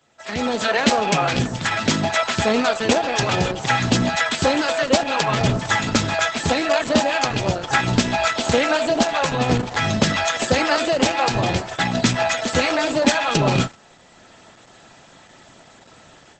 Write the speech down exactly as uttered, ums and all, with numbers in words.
Same as it ever was. Same as it ever was. Same as it ever was. Same as it ever was. Same as it ever was. Same as it ever was. Same as it ever was.